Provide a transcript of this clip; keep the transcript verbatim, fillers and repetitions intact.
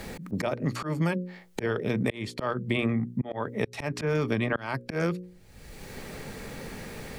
gut improvement. They're, they start being more attentive and interactive.